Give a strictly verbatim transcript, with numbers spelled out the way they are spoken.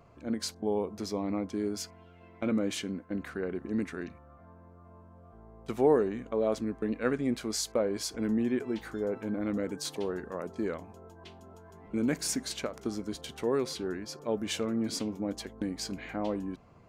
and explore design ideas, animation, and creative imagery. Devori allows me to bring everything into a space and immediately create an animated story or idea. In the next six chapters of this tutorial series, I'll be showing you some of my techniques and how I use